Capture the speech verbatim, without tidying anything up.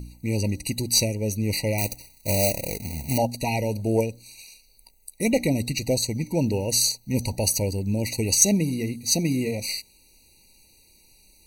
mi az, amit ki tud szervezni a saját uh, naptáradból. Érdekelne egy kicsit az, hogy mit gondolsz, mi a tapasztalatod most, hogy a személyi, személyes